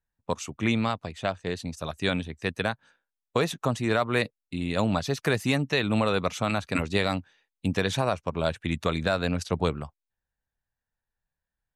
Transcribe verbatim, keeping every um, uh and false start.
por su clima, paisajes, instalaciones, etcétera, o es considerable y aún más, es creciente el número de personas que nos llegan interesadas por la espiritualidad de nuestro pueblo?